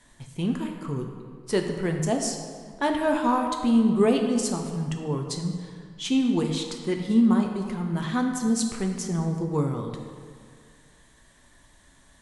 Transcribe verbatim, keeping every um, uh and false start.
"I think I could," said the princess, and her heart being greatly softened towards him, she wished that he might become the handsomest prince in all the world.